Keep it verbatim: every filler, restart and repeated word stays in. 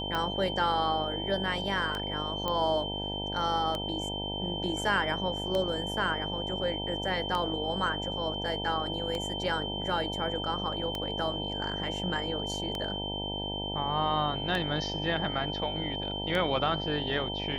然后会到热那亚，然后呃比嗯比萨，然后佛罗伦萨，然后就会再到罗马之后再到尼维斯，这样绕一圈就刚好又回到米兰，还是蛮有趣的。啊，那你们时间还蛮充裕的，因为我当时也有去